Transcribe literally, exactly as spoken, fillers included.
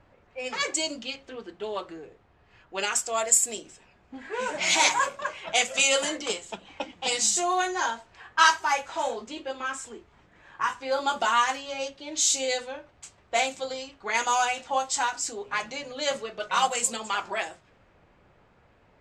And I didn't get through the door good when I started sneezing and feeling dizzy. And sure enough, I fight cold deep in my sleep. I feel my body aching, shiver. Thankfully, Grandma ain't pork chops, who I didn't live with, but always know my breath.